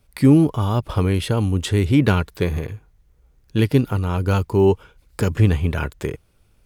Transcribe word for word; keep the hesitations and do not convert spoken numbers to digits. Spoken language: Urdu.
کیوں آپ ہمیشہ مجھے ہی ڈانٹتے ہیں لیکن اناگھا کو کبھی نہیں ڈانٹتے؟